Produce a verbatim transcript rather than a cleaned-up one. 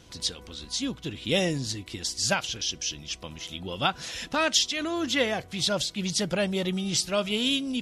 politycy opozycji, u których język jest zawsze szybszy niż pomyśli głowa. Patrzcie ludzie, jak pisowski wicepremier i ministrowie i inni